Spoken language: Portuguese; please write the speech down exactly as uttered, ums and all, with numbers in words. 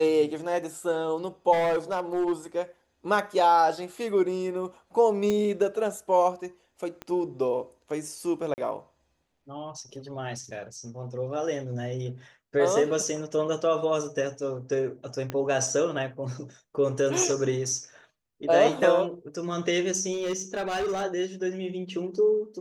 takes, na edição, no pós, na música, maquiagem, figurino, comida, transporte. Foi tudo. Foi super legal. Nossa, que demais, cara. Se encontrou valendo, né? E percebo, assim, no tom da tua voz até a tua, a tua empolgação, né? Com, contando sobre isso. E daí, então, tu manteve, assim, esse trabalho lá desde dois mil e vinte e um, tu, tu